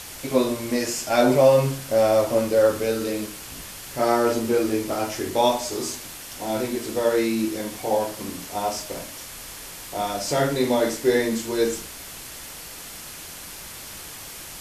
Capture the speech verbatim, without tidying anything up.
people miss out on uh, when they're building cars and building battery boxes. I think it's a very important aspect. Uh, certainly my experience with